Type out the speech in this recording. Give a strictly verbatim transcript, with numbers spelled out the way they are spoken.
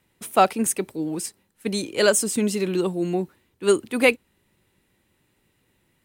fucking skal bruges. Fordi ellers så synes jeg, det lyder homo. Du ved, du kan ikke...